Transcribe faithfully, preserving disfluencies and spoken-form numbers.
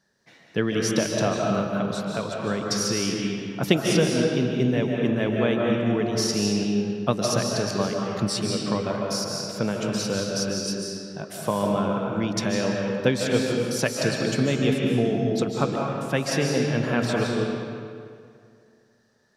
they really stepped up, and that was that was great to see. I think certainly in, in their in their way, we've already seen other sectors like consumer products, financial services, uh, pharma, retail, those sort of sectors which are maybe a bit more sort of public facing and, and have sort of